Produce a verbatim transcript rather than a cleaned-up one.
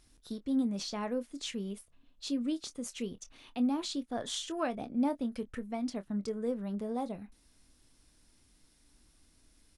Keeping in the shadow of the trees, she reached the street, and now she felt sure that nothing could prevent her from delivering the letter.